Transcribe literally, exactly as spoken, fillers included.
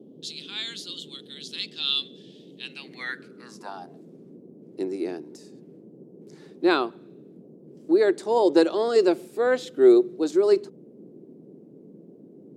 She hires those workers, they come, and the work is done in the end. Now, we are told that only the first group was really